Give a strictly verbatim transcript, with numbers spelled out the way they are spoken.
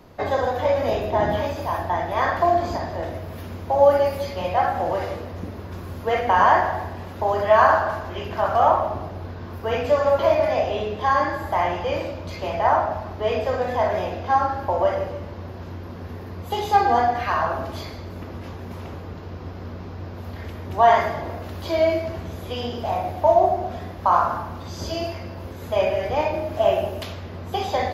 이쪽으로 팔 분의 에이터 찰지가 안 맞냐? 폴드 샤프. Hold together, hold. 왼발, hold up, recover. 왼쪽으로 팔 분의 에이 턴, side, together. 왼쪽으로 사 분의 에이 턴, forward. Section one count. one, two, three, and four, five, six, seven, and eight. Section